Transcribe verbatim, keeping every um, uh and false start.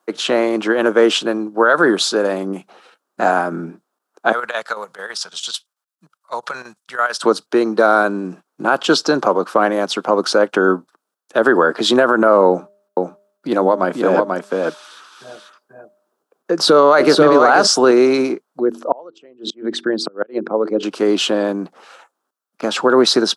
change or innovation in wherever you're sitting, um, I would echo what Barry said. It's just open your eyes to what's being done, not just in public finance or public sector, everywhere, because you never know, you know, what might fit. You know, what might fit. Yeah, yeah. And so I guess so maybe I lastly, guess, with all the changes you've experienced already in public education, gosh, where do we see this